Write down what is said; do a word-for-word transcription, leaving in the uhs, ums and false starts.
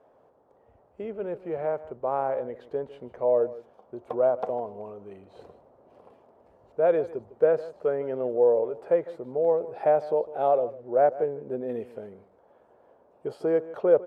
Even if you have to buy an extension cord that's wrapped on one of these. That is the best thing in the world. It takes the more hassle out of wrapping than anything. You'll see a clip